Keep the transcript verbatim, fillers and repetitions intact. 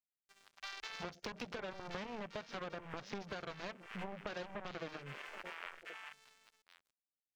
L'estat i per al moment no passava del massís de Romer ni un parell de meravellons.